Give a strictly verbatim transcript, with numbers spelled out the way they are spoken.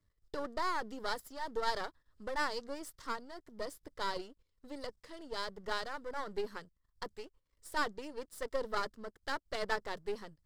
ਟੋਡਾ ਆਦਿਵਾਸੀਆਂ ਦੁਆਰਾ ਬਣਾਏ ਗਏ ਸਥਾਨਕ ਦਸਤਕਾਰੀ ਵਿਲੱਖਣ ਯਾਦਗਾਰਾਂ ਬਣਾਉਂਦੇ ਹਨ ਅਤੇ ਸਾਡੇ ਵਿੱਚ ਸਕਰਵਾਤਮਕਤਾ ਪੈਦਾ ਕਰਦੇ ਹਨ।